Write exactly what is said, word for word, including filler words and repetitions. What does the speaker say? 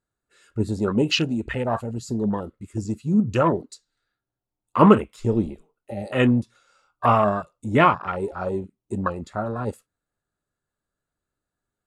But he says, you know, make sure that you pay it off every single month, because if you don't, I'm going to kill you. And uh, yeah, I, I, in my entire life,